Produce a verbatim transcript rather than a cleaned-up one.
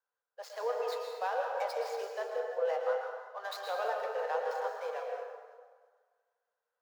La seu episcopal és la ciutat d'Angulema, on es troba la catedral de Sant Pere.